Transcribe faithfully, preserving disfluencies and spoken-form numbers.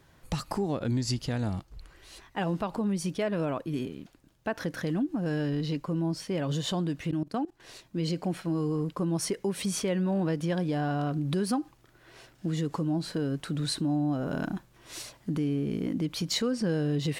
Parcours musical. Alors mon parcours musical, alors il est pas très très long. Euh, j'ai commencé, alors je chante depuis longtemps, mais j'ai conf- commencé officiellement, on va dire, il y a deux ans, où je commence euh, tout doucement euh, des, des petites choses. Euh, j'ai fait